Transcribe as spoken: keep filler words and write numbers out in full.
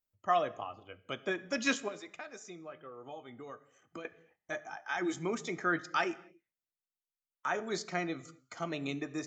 Probably positive, but the, the gist was it kind of seemed like a revolving door. But I, I was most encouraged. I I was kind of coming into this